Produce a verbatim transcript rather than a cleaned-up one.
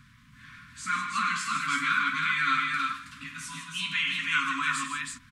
So other stuff I got, let me uh, get this little eBay thing out of the way.